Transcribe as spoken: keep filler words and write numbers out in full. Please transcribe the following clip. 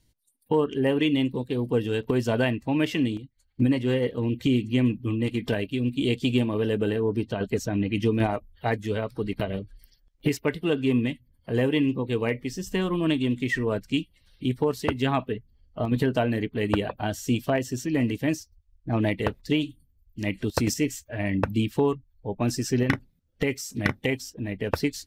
और लेवरी नेनको के ऊपर जो है कोई ज़्यादा इन्फॉर्मेशन नहीं है। मैंने जो है उनकी गेम ढूंढने की ट्राई की, उनकी एक ही गेम अवेलेबल है, वो भी ताल के सामने की, जो मैं आप, आज जो है आपको दिखा रहा हूँ। इस पर्टिकुलर गेम में लेवरी नेनको के वाइट पीसेस थे और उन्होंने गेम की शुरुआत की ई फोर से, जहाँ पे मिचेल ताल ने रिप्लाई दिया सी five Sicilian defence, now night F three, night to C six and D four, open Sicilian, takes, knight takes, night F six,